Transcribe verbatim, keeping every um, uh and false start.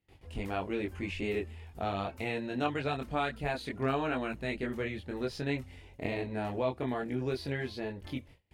came out. Really appreciate it. Uh, and the numbers on the podcast are growing. I want to thank everybody who's been listening, and uh, welcome our new listeners, and keep